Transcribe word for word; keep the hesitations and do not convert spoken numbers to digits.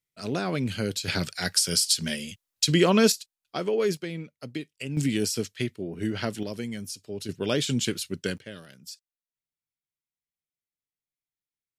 allowing her to have access to me. To be honest, I've always been a bit envious of people who have loving and supportive relationships with their parents.